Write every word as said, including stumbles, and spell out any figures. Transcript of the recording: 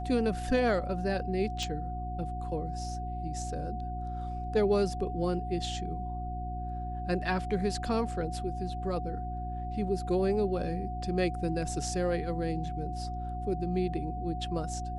To an affair of that nature, of course, he said, there was but one issue. And after his conference with his brother, he was going away to make the necessary arrangements for the meeting which must